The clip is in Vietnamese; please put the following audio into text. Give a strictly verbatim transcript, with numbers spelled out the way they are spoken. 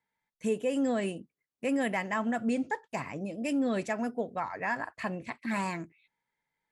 thì cái người cái người đàn ông nó biến tất cả những cái người trong cái cuộc gọi đó là thành khách hàng.